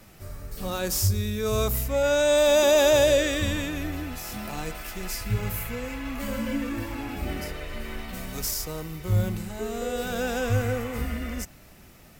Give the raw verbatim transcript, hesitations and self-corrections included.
I see your face, I kiss your fingers, the sunburned hands.